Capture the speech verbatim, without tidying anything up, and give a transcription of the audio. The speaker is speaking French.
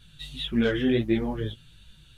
Si soulager les démangeaisons.